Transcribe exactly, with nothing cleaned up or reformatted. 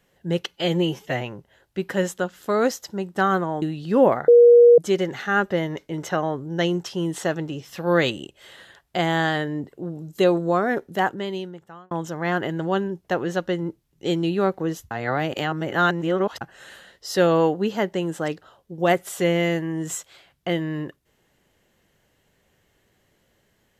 McAnything, because the first McDonald's in New York didn't happen until nineteen seventy-three. And there weren't that many McDonald's around. And the one that was up in, in New York was, right? And the little, so we had things like Wetsons and